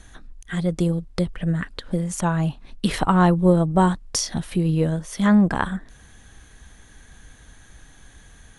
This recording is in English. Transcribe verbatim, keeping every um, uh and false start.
added the old diplomat with a sigh. "If I were but a few years younger."